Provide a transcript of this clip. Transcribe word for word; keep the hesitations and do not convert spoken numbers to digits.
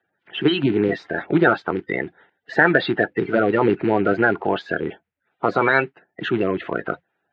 És végignézte, ugyanazt, amit én. Szembesítették vele, hogy amit mond, az nem korszerű. Hazament, és ugyanúgy folytat.